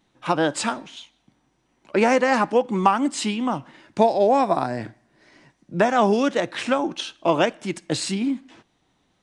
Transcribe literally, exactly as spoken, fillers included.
har været tavs. Og jeg i dag har brugt mange timer på at overveje, hvad der overhovedet er klogt og rigtigt at sige.